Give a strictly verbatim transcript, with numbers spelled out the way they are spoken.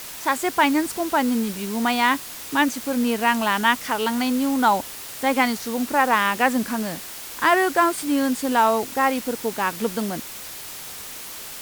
सासे finance कम्पानिनि बिगुमाया मानसिफोरनि रां लाना खारलांनायनि उनाव जायगानि सुबुंफ्रा रागा जोंखाङो आरो गावसिनि ओनसोलाव गारिफोरखौ गाग्लोबदोंमोन।